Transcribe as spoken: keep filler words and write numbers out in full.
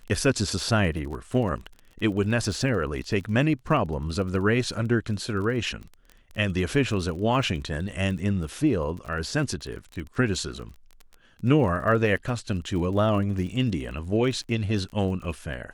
If such a society were formed, it would necessarily take many problems of the race under consideration, and the officials at Washington and in the field are sensitive to criticism. Nor are they accustomed to allowing the Indian a voice in his own affair.